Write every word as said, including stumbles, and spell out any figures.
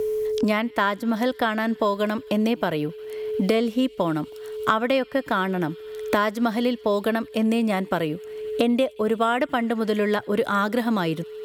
ഞാൻ താജ്മഹൽ കാണാൻ പോകണം എന്നേ പറയൂ. ഡൽഹി പോണം, അവിടെയൊക്കെ കാണണം. താജ്മഹലിൽ പോകണം എന്നേ ഞാൻ പറയൂ. എൻ്റെ ഒരുപാട് പണ്ട് മുതലുള്ള ഒരു ആഗ്രഹമായിരുന്നു.